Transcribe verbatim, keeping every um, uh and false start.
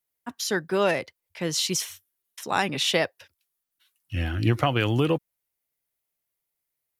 Maps are good 'cause she's f flying a ship. Yeah, you're probably a little